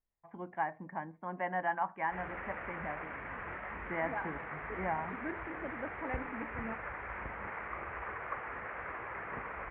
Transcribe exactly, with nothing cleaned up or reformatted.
zurückgreifen kannst und wenn er dann auch gerne Rezepte hergibt. Sehr ja. schön. Ja. Ich wünschte, ich hätte das Talent ein bisschen noch